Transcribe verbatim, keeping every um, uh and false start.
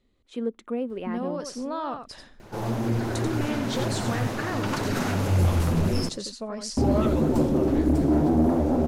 She looked gravely at him. No, it's locked. The two men just went out. Raised his voice.